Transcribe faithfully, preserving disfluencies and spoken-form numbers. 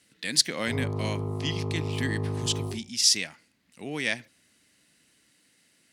danske øjne, og hvilke løb husker vi især? Åh oh ja,